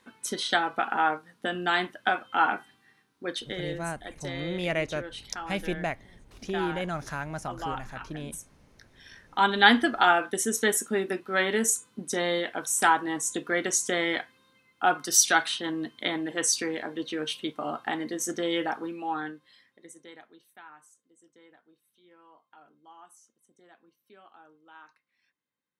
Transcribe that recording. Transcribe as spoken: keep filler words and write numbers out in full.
Tisha B'Av, the ninth of Av, which is a day in the Jewish calendar ที่ได้นอนค้างมาสองคืนนะครับที่นี่ On the ninth of Av, this is basically the greatest day of sadness, the greatest day of destruction in the history of the Jewish people, and it is a day that we mourn. It is a day that we fast. It is a day that we feel our loss. It's a day that we feel our lack